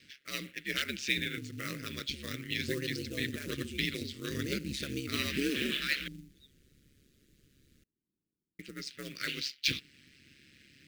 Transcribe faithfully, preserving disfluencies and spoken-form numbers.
Um, if you haven't seen it, it's about how much fun music used to be before the Beatles ruined it. Um, I, for this film, I was